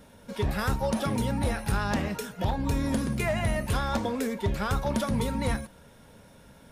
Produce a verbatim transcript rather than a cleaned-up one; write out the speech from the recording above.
គេថាអូនចង់មានអ្នកថែបងឮគេថាបងឮគេថាអូនចង់មានអ្នក